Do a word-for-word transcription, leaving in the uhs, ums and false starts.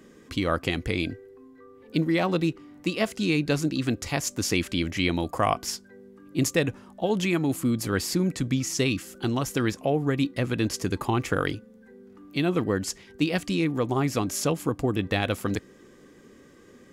P R campaign. In reality, the F D A doesn't even test the safety of G M O crops. Instead, all G M O foods are assumed to be safe unless there is already evidence to the contrary. In other words, the F D A relies on self-reported data from the